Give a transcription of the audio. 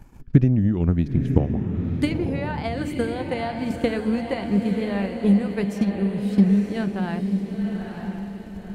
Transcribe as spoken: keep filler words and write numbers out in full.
ved de nye undervisningsformer. Det vi hører alle steder, det er, at vi skal uddanne de her innovative genier, der er